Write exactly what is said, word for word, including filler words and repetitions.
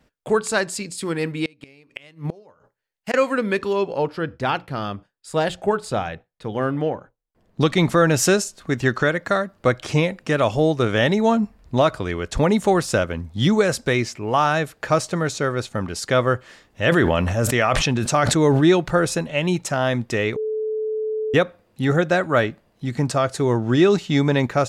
courtside seats to an N B A game, and more. Head over to MichelobUltra.com slash courtside to learn more. Looking for an assist with your credit card, but can't get a hold of anyone? Luckily, with twenty-four seven U S-based live customer service from Discover, everyone has the option to talk to a real person anytime, day. Yep, you heard that right. You can talk to a real human in customer